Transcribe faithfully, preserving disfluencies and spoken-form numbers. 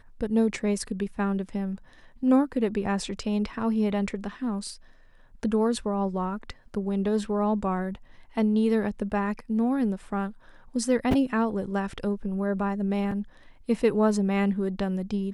but no trace could be found of him, nor could it be ascertained how he had entered the house. The doors were all locked, the windows were all barred, and neither at the back nor in the front was there any outlet left open whereby the man, if it was a man who had done the deed,